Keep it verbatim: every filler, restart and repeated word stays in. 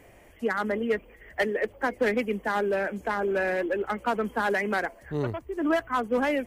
في عمليه الاسقاط هذه نتاع نتاع الانقاض نتاع العماره. التفاصيل الواقعه زهير